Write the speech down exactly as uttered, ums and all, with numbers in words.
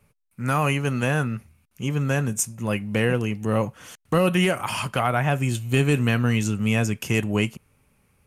No, even then. Even then, it's like barely, bro. Bro, do you... Oh, God, I have these vivid memories of me as a kid waking